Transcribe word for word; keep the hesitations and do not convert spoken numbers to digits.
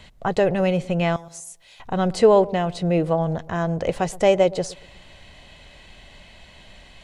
I don't know anything else, and I'm too old now to move on, and if I stay there just